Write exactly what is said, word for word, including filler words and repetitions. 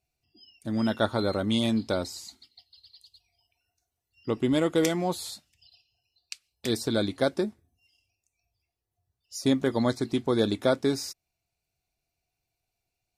en una caja de herramientas. Lo primero que vemos es el alicate. Siempre como este tipo de alicates